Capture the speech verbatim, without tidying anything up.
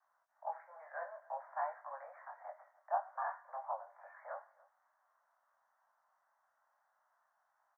Of je nu een of vijf collega's hebt, dat maakt nogal een verschil.